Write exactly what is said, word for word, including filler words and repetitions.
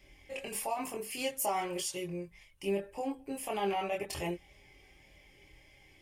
in Form von vier Zahlen geschrieben, die mit Punkten voneinander getrennt sind.